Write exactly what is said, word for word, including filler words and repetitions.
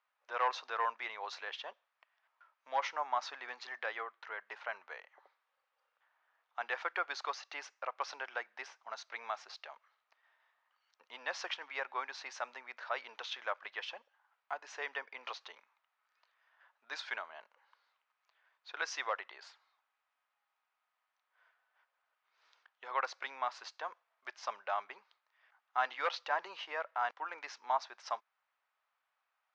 there also there won't be any oscillation. Motion of mass will eventually die out through a different way. And the effect of viscosity is represented like this on a spring mass system. In next section we are going to see something with high industrial application, at the same time interesting, this phenomenon. So let's see what it is. You have got a spring mass system with some damping, and you are standing here and pulling this mass with some